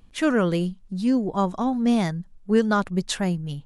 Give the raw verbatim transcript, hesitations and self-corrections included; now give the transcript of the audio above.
Surely you of all men will not betray me.